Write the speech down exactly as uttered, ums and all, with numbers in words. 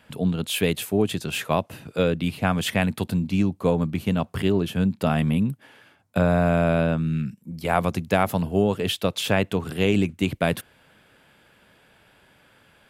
onder het Zweeds voorzitterschap. Uh, die gaan waarschijnlijk tot een deal komen. Begin april is hun timing. Uh, ja, wat ik daarvan hoor is dat zij toch redelijk dicht bij het